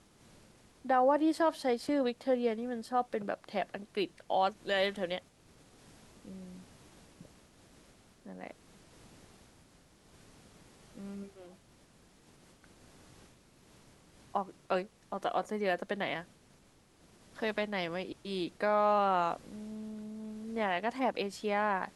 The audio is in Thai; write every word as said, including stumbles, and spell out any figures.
เดาว่าที่ชอบใช้ชื่อวิกตอเรียนี่มันชอบเป็นแบบแถบอังกฤษออสอะไรแถวเนี้ยอืมนั่นแหละอืมออกเอ้ยออกจากออสเตรเลียแล้วจะไปไหนอะเคยไปไหนมาอีกก็อืมเนี่ยก็แถบเอเชีย